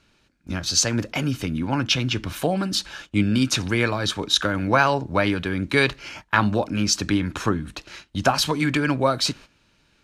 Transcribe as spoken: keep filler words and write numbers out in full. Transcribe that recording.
You know, it's the same with anything. You want to change your performance, you need to realize what's going well, where you're doing good, and what needs to be improved. That's what you do in a work situation.